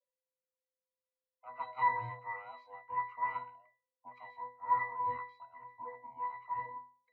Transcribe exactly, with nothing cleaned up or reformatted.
I'm not gonna leave her ass like that trying, which is a very easy and affordable way to train.